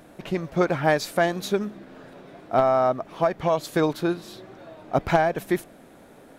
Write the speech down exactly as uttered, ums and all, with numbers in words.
Input has phantom, um, high pass filters, a pad, a fifty